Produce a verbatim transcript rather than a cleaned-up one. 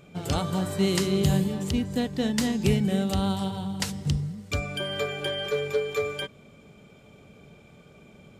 රහසේ යයි සිතට නැගෙනවා